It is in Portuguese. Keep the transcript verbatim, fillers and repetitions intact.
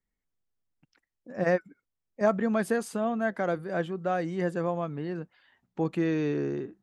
É, é abrir uma exceção, né, cara? Ajudar aí, reservar uma mesa, porque